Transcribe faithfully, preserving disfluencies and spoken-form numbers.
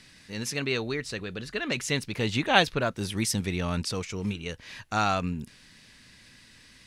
and this is going to be a weird segue, but it's going to make sense because you guys put out this recent video on social media. Um,